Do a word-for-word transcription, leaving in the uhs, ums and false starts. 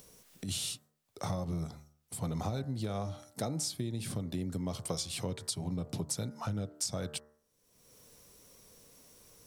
Ich habe vor einem halben Jahr ganz wenig von dem gemacht, was ich heute zu hundert Prozent meiner Zeit